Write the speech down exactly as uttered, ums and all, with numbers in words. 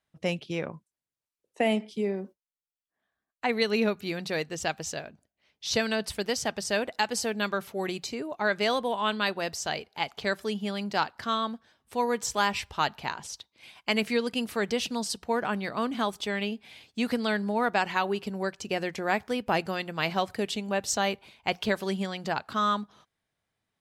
Thank you. Thank you. I really hope you enjoyed this episode. Show notes for this episode, episode number forty-two, are available on my website at carefullyhealing.com forward slash podcast. And if you're looking for additional support on your own health journey, you can learn more about how we can work together directly by going to my health coaching website at carefullyhealing dot com